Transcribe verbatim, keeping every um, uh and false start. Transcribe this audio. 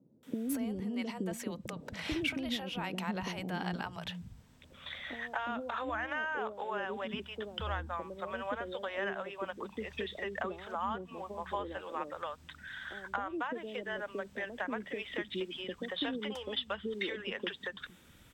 زين هن الهندسة والطب. شو اللي شجعك على هيدا الأمر؟ آه هو أنا ووالدي دكتور عظام، فمن وأنا صغيرة قوي وأنا كنت انترستد قوي في العظم والمفاصل والعضلات. آه بعد كده لما كبرت عملت ريسيرش كتير واكتشفت إني مش بس purely interested